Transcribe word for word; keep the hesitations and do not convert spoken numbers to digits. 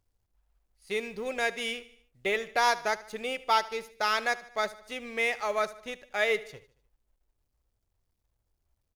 सिन्धु नदी डेल्टा दक्षिणी पाकिस्तानक पश्चिममे अवस्थित अछि।